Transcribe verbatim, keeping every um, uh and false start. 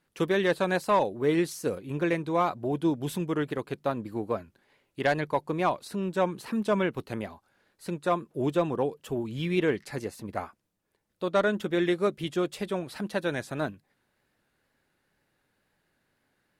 조별 예선에서 웨일스, 잉글랜드와 모두 무승부를 기록했던 미국은 이란을 꺾으며 승점 삼 점을 보태며 승점 오 점으로 조 이 위를 차지했습니다. 또 다른 조별리그 B조 최종 삼 차전에서는